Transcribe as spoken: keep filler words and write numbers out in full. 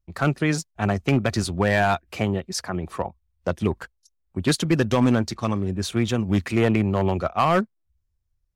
countries. And I think that is where Kenya is coming from. That look, we used to be the dominant economy in this region. We clearly no longer are.